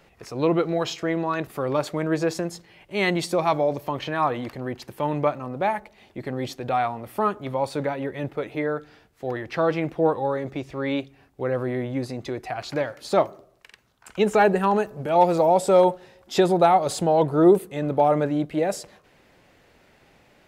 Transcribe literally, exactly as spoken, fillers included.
It's a little bit more streamlined for less wind resistance, and you still have all the functionality. You can reach the phone button on the back, you can reach the dial on the front. You've also got your input here for your charging port or M P three, whatever you're using to attach there. So inside the helmet, Bell has also chiseled out a small groove in the bottom of the E P S.